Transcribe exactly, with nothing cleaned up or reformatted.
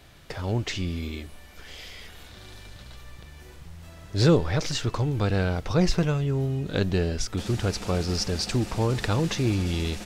County. So, herzlich willkommen bei der Preisverleihung des Gesundheitspreises des Two Point County.